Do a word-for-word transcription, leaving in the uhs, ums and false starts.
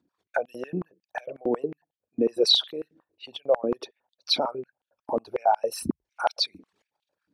Yn un er mwyn neu ddysgu hyd yn oed y tan ond fe aeth ati.